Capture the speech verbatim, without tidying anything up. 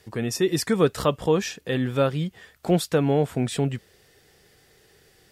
vous connaissez. Est-ce que votre approche, elle varie constamment en fonction du